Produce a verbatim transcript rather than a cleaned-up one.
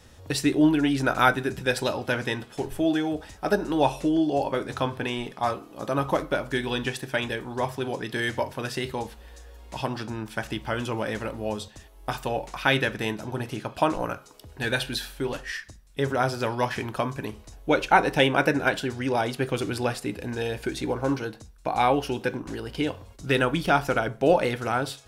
This is the only reason I added it to this little dividend portfolio. I didn't know a whole lot about the company. I, I've done a quick bit of Googling just to find out roughly what they do, but for the sake of one hundred and fifty pounds or whatever it was, I thought, high dividend, I'm going to take a punt on it. Now this was foolish. Evraz is a Russian company, which at the time I didn't actually realise because it was listed in the F T S E one hundred, but I also didn't really care. Then a week after I bought Evraz,